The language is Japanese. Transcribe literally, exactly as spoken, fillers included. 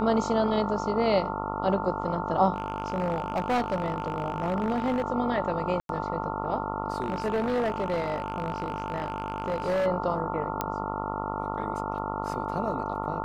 あまり知らない土地で歩くってなったら、あ、そのアパートメントも何の変哲もない、多分現地の人にとってはそうです、ね、それを見るだけで楽しいですね。で、永遠と歩ける気がする。わかります。そう、ただのアパー